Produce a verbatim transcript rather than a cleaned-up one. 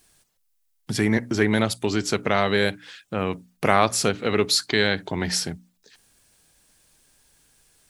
zejména z pozice právě práce v Evropské komisi.